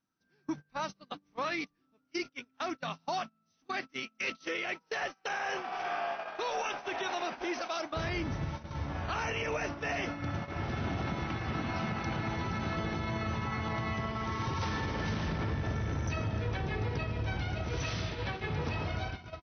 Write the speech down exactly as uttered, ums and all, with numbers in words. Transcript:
who passed on the pride of eking out a hot, sweaty, itchy existence! Who wants to give them a piece of our minds? Are you with me?